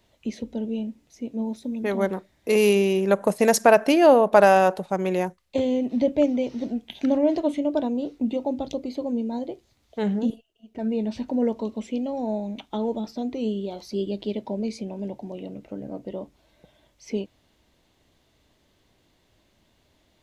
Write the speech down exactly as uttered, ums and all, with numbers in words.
Y súper bien, sí, me gustó un Qué montón. bueno. ¿Y lo cocinas para ti o para tu familia? Eh, depende, normalmente cocino para mí, yo comparto piso con mi madre Ujú. y, y también, o sea, es como lo que cocino, hago bastante y así ella quiere comer y si no me lo como yo, no hay problema, pero sí.